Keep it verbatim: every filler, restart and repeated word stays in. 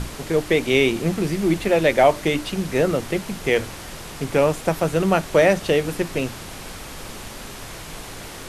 Porque eu peguei. Inclusive o Witcher é legal porque ele te engana o tempo inteiro. Então você tá fazendo uma quest, aí você pensa.